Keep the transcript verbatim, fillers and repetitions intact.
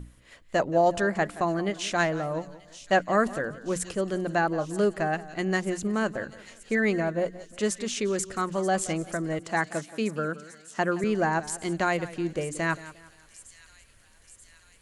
that Walter had fallen at Shiloh, that Arthur was killed in the Battle of Leucah, and that his mother, hearing of it just as she was convalescing from an attack of fever, had a relapse and died a few days after.